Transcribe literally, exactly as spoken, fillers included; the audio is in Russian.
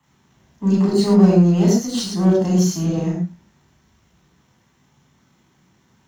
Непутевая невеста, четвертая серия.